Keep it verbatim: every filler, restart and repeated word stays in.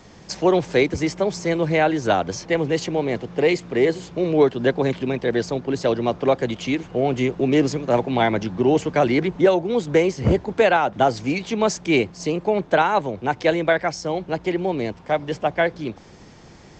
foram feitas e estão sendo realizadas. Temos neste momento três presos, um morto decorrente de uma intervenção policial de uma troca de tiros, onde o mesmo se encontrava com uma arma de grosso calibre, e alguns bens recuperados das vítimas que se encontravam naquela embarcação naquele momento. Cabe destacar que